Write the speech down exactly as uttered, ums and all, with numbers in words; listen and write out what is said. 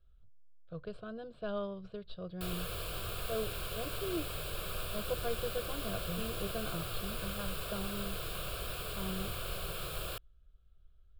Focus on themselves, their children. So renting, rental prices are going up. Renting is an option. I have some um,